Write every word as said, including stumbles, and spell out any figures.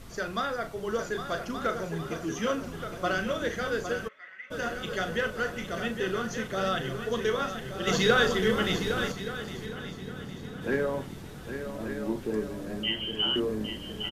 Se Almada, como lo hace el Pachuca como institución, para no dejar de ser protagonista y cambiar prácticamente el once cada año. ¿Cómo te va? Felicidades y bienvenidos. Leo, Leo, Leo,